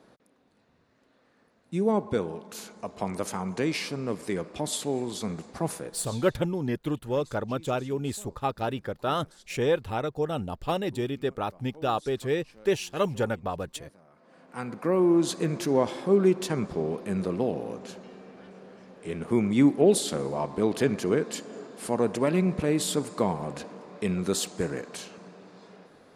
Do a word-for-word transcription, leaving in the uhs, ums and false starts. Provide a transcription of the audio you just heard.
You are built upon the foundation of the apostles and prophets. સંગઠનનું નેતૃત્વ કર્મચારીઓની સુખાકારી કરતાં શેરધારકોના નફાને જે રીતે પ્રાથમિકતા આપે છે તે શરમજનક બાબત છે. And grows into a holy temple in the Lord, in whom you also are built into it for a dwelling place of God in the Spirit.